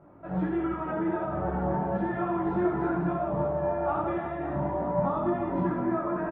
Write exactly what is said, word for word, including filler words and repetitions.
주님을 원합니다. 주여 우리 지역에서 아멘 아멘 주여